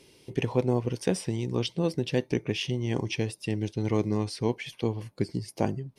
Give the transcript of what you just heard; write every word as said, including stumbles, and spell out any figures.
переходного процесса не должно означать прекращение участия международного сообщества в Афганистане.